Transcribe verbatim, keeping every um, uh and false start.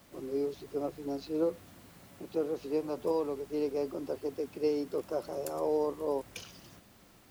Cuando digo sistema financiero, me estoy refiriendo a todo lo que tiene que ver con tarjeta de crédito, caja de ahorro,